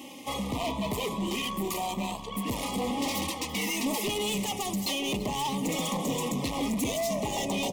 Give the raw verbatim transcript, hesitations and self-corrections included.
Ini musiri kapam siri ka.